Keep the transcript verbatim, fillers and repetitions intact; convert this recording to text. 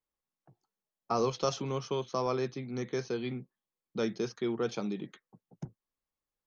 Adostasun oso zabaletik nekez egin daitezke urrats handirik.